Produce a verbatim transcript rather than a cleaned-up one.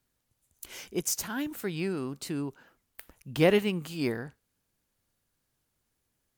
It's time for you to get it in gear